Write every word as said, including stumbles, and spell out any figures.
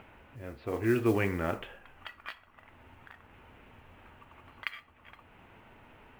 And so here's the wing nut.